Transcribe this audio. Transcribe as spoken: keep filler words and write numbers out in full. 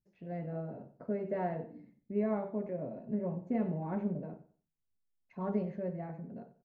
之类的，可以在 V R 或者那种建模啊什么的，场景设计啊什么的。